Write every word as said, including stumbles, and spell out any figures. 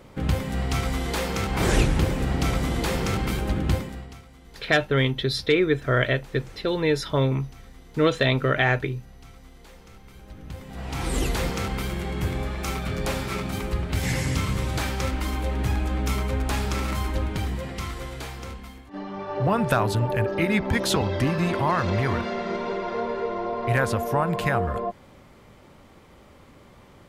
Catherine to stay with her at the Tilneys home, Northanger Abbey. one thousand eighty pixel D D R mirror. It has a front camera,